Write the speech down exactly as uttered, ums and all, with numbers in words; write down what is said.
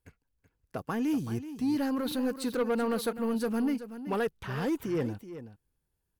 तपाईले यति राम्रोसँग चित्र बनाउन सक्नुहुन्छ भन्ने मलाई थाहै थिएन।